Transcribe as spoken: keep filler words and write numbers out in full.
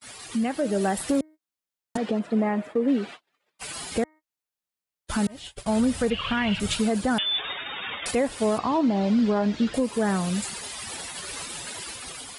Nevertheless, they against a man's belief. They were punished only for the crimes which he had done. Therefore, all men were on equal grounds.